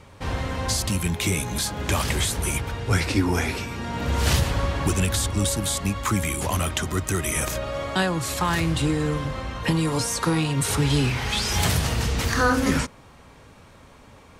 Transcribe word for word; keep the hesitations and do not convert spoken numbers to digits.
Stephen King's Doctor Sleep. Wakey, wakey. With an exclusive sneak preview on October thirtieth. I will find you, and you will scream for years. Come.